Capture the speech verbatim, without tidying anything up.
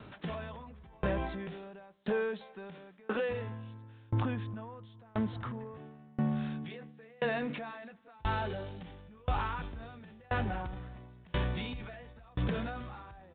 Teuerung vor der Tür, das höchste Gericht prüft Notstandskur. Wir zählen keine Zahlen, nur Atem in der Nacht. Die Welt auf dünnem Eis.